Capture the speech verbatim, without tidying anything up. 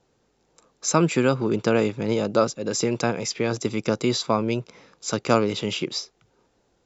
some children who interact with many adults at the same time experience difficulties forming secure relationships